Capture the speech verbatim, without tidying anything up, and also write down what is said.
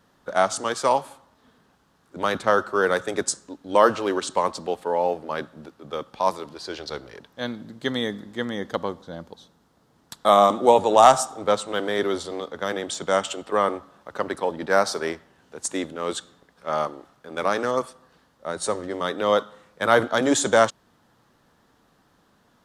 to ask myself my entire career, and I think it's largely responsible for all of my the positive decisions I've made. And give me a, give me a couple of examples. Um, well, the last investment I made was in a guy named Sebastian Thrun, a company called Udacity that Steve knows um, and that I know of. Uh, some of you might know it. And I, I knew Sebastian